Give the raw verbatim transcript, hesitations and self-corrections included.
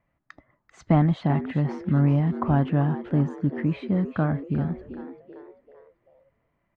Spanish actress Maria Cuadra plays Lucrecia Garfield.